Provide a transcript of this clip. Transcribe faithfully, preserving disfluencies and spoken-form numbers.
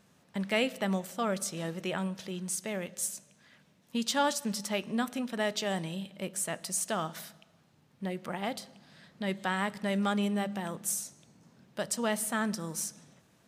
and gave them authority over the unclean spirits. He charged them to take nothing for their journey except a staff, no bread, no bag, no money in their belts, but to wear sandals